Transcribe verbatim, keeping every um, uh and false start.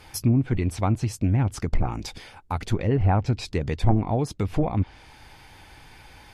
ist nun für den zwanzigsten März geplant. Aktuell härtet der Beton aus, bevor am